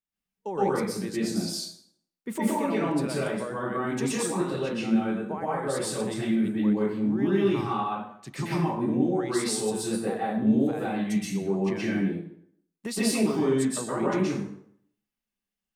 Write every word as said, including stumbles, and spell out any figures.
Oryx business. Before, Before we get on to today's program, we just wanted to let you know that the BioGrowCell team have been working really hard to come up with more resources that add more value to your journey. This includes a range of